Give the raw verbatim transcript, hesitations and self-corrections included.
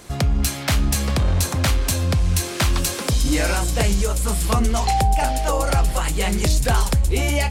Не раздается звонок, которого я не ждал, и я